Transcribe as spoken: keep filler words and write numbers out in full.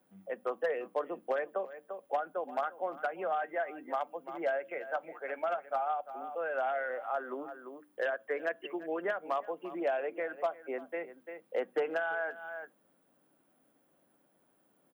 Entonces, por supuesto, cuanto más contagio haya y más posibilidades que esa mujer embarazada a punto de dar a luz eh, tenga chikungunya, más posibilidades de que el paciente eh, tenga